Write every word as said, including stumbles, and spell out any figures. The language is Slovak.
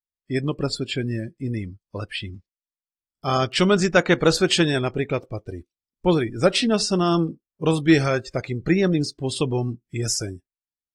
jedno presvedčenie iným lepším. A čo medzi také presvedčenia napríklad patrí? Pozri, začína sa nám rozbiehať takým príjemným spôsobom jeseň.